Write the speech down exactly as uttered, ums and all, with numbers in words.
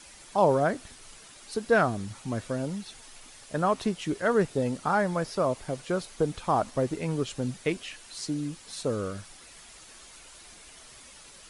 All right, sit down, my friends, and I'll teach you everything I myself have just been taught by the Englishman H C Sir.